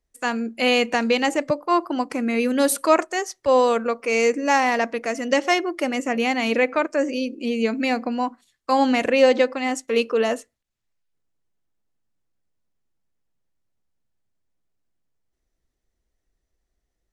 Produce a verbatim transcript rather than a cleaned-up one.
Tam- eh, también hace poco como que me vi unos cortes por lo que es la, la aplicación de Facebook que me salían ahí recortes y, y Dios mío, cómo, cómo me río yo con esas películas.